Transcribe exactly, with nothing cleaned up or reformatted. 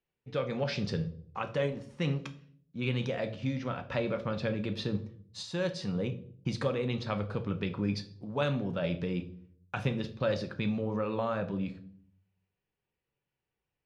dog in Washington. I don't think you're going to get a huge amount of payback from Antonio Gibson. Certainly, he's got it in him to have a couple of big weeks. When will they be? I think there's players that could be more reliable. You